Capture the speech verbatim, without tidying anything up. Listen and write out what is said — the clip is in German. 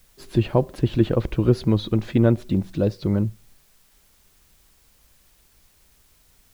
stützt sich hauptsächlich auf Tourismus und Finanzdienstleistungen.